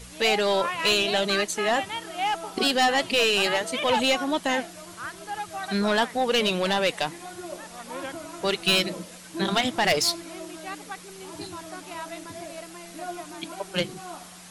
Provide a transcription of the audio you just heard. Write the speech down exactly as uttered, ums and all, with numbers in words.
pero en la universidad privada que da psicología como tal, no la cubre ninguna beca, porque nada más es para eso.